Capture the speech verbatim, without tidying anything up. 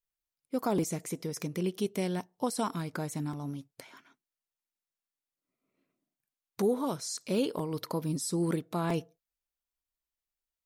joka lisäksi työskenteli Kiteellä osa-aikaisena lomittajana. Puhos ei ollut kovin suuri paikka.